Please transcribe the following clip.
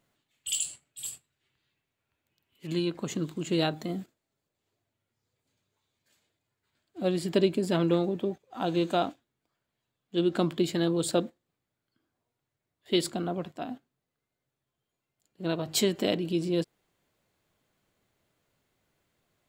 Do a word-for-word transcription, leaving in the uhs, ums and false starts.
इसलिए ये क्वेश्चन पूछे जाते हैं। और इसी तरीके से हम लोगों को तो आगे का जो भी कंपटीशन है वो सब फेस करना पड़ता है, लेकिन आप अच्छे से तैयारी कीजिए।